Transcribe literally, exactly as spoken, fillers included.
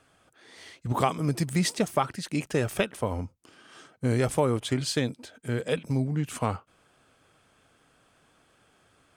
i programmet, men det vidste jeg faktisk ikke, da jeg faldt for ham. Jeg får jo tilsendt alt muligt fra